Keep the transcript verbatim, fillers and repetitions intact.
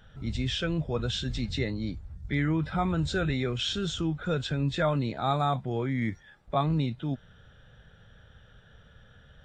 以及生活的实际建议。比如他们这里有世俗课程教你阿拉伯语，帮你读